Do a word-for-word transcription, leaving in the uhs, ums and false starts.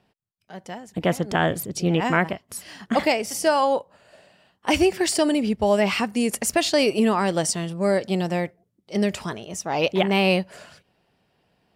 It does. I guess it does. It's unique yeah. markets. Okay. So I think for so many people, they have these, especially, you know, our listeners were, you know, they're in their twenties, right? Yeah. And they,